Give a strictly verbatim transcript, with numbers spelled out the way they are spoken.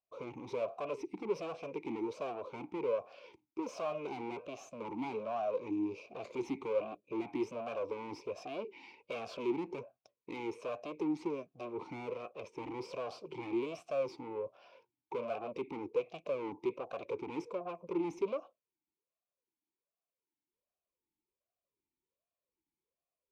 O sea, conocí, he conocido a gente que le gusta dibujar, pero pues son el lápiz normal, ¿no? El, el clásico lápiz número dos y así, en su libreta. Este, ¿a ti te gusta dibujar este, rostros realistas o con algún tipo de técnica o tipo caricaturesco o algo por el estilo?